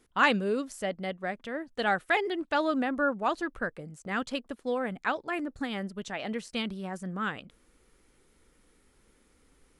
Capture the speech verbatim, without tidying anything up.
I move, said Ned Rector, that our friend and fellow member Walter Perkins now take the floor and outline the plans which I understand he has in mind.